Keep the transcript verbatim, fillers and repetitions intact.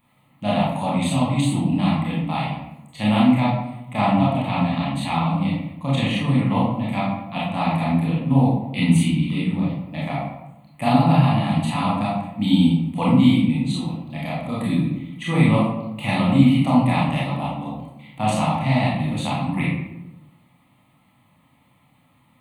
ระดับคอร์ติซอลที่สูงนานเกินไปฉะนั้นครับการรับประทานอาหารเช้าเนี่ยก็จะช่วยลดนะครับอัตราการเกิดโรค เอ็น ซี ดี ได้ด้วยนะครับการรับประทานอาหารเช้าครับมีผลดีอีกหนึ่งส่วนนะครับก็คือช่วยลดแคลอรี่ที่ต้องการแต่ละวันลงภาษาแพทย์หรือภาษาอังกฤษ